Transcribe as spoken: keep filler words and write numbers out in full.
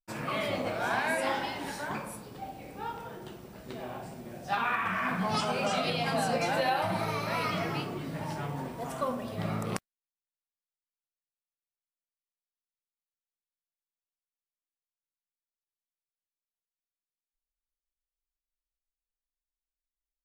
Let's go over here.